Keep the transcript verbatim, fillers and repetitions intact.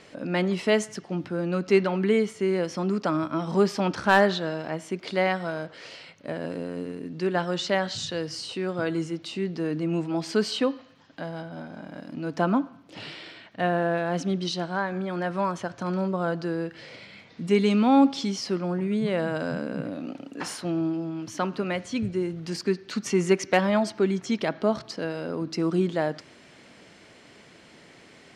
manifeste qu'on peut noter d'emblée, c'est sans doute un, un recentrage assez clair euh, de la recherche sur les études des mouvements sociaux, euh, notamment. Euh, Azmi Bishara a mis en avant un certain nombre de, d'éléments qui, selon lui, euh, sont symptomatiques de, de ce que toutes ces expériences politiques apportent euh, aux théories de la